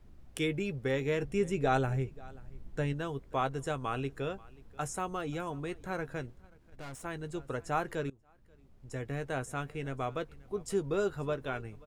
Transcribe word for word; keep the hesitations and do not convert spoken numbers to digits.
केॾी बेग़ैरतीअ जी ॻाल्हि आहे त हिन उत्पाद जा मालिक असां मां इहा उमेद था रखनि त असां इन जो प्रचार करियूं, जॾहिं त असां खे इन बाबति कुझु बि ख़बर कान्हे।